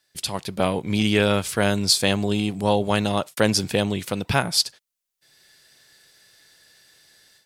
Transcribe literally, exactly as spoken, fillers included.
We've talked about media, friends, family. Well, why not friends and family from the past?